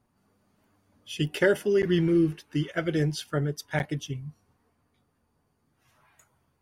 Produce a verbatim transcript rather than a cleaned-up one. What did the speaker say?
She carefully removed the evidence from its packaging.